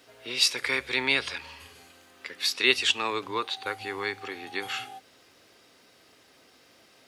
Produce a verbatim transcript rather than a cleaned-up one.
Есть такая примета. Как встретишь Новый год, так его и проведешь.